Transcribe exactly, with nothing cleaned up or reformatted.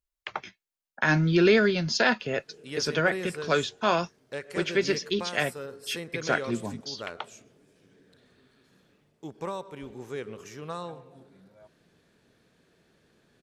An Eulerian circuit is a directed closed path which visits each edge exactly once. O próprio governo regional